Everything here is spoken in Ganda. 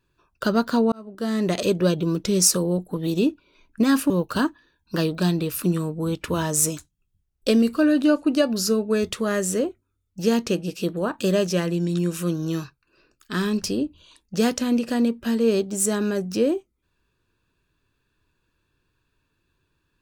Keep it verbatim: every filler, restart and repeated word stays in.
Kabaka wa Buganda Edward Muteesa owookubiri n'afuuka nga Uganda efunye obwetwaze. Emikolo gy'okujaguza obwetwaze gyategekebwa era gyali minyuvu nnyo, anti gyatandika ne parade z'amagye